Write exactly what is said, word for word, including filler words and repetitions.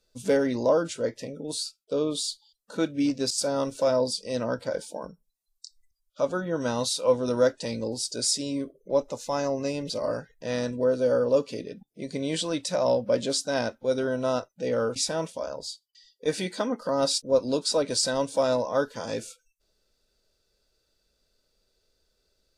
very large rectangles, those could be the sound files in archive form. Hover your mouse over the rectangles to see what the file names are and where they are located. You can usually tell by just that whether or not they are sound files. If you come across what looks like a sound file archive,